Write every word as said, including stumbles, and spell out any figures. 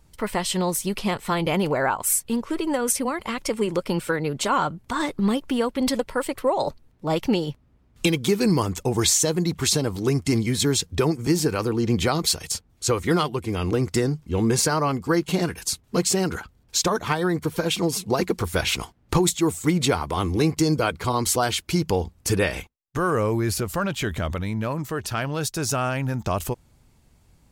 Professionals you can't find anywhere else, including those who aren't actively looking for a new job, but might be open to the perfect role, like me. In a given month, over seventy percent of LinkedIn users don't visit other leading job sites. So if you're not looking on LinkedIn, you'll miss out on great candidates, like Sandra. Start hiring professionals like a professional. Post your free job on linkedin dot com slash people today. Burrow is a furniture company known for timeless design and thoughtful...